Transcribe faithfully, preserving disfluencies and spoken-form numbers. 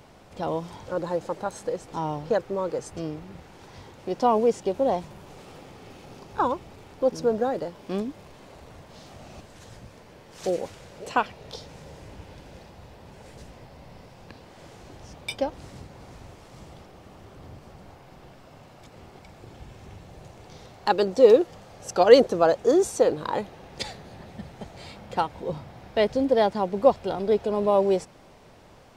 Ja. Ja, det här är fantastiskt. Ja. Helt magiskt. Mm. Vi tar en whisky på det. Ja, låter som en bra idé. Mm. Åh, tack! Ska. Ja, men du, ska det inte vara is i den här? Kanske. Vet du inte det att här på Gotland dricker de bara whisky?